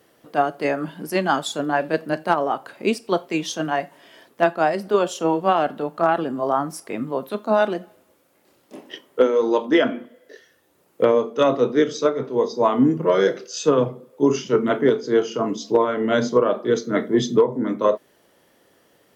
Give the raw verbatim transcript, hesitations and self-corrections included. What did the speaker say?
tādiem zināšanai, bet ne tālāk izplatīšanai. Tā kā es došu vārdu Kārlim Valanskim. Lūdzu, Kārli. Labdien! Tātad ir sagatavots lēmuma projekts, kurš ir nepieciešams, lai mēs varētu iesniegt visu dokumentāciju